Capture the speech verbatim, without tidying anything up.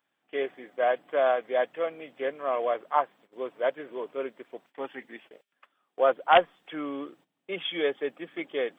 case is that uh, the Attorney General was asked, because that is the authority for prosecution, was asked to issue a certificate